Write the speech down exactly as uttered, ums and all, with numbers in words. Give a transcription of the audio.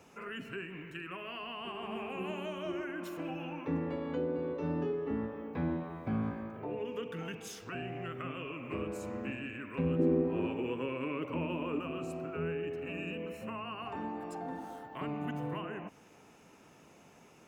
Everything delightful, all the glittering helmets mirrored our colors played in fact, and with rhyme